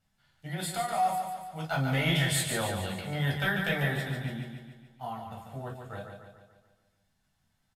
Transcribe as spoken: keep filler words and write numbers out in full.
You're going to start off with a major scale lick, and your third finger is going to be on the fourth fret.